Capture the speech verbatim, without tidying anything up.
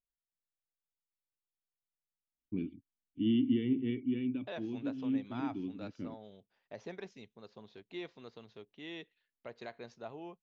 Coisa. E, e, e ainda É, podre Fundação de Neymar, caridoso, né, cara? Fundação. É sempre assim, Fundação não sei o quê, Fundação não sei o quê, pra tirar a criança da rua.